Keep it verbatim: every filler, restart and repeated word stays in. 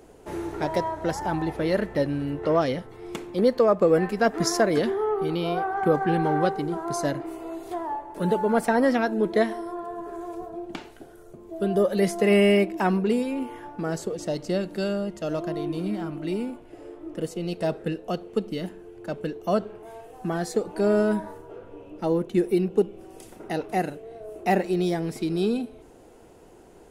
paket plus amplifier dan toa ya. Ini toa bawaan kita besar ya, ini dua puluh lima watt, ini besar. Untuk pemasangannya sangat mudah. Untuk listrik ampli masuk saja ke colokan ini ampli, terus ini kabel output ya, kabel out masuk ke audio input L R. R ini yang sini,